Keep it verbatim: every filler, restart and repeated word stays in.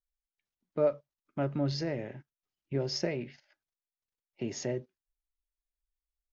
"But, mademoiselle, you're safe," he said.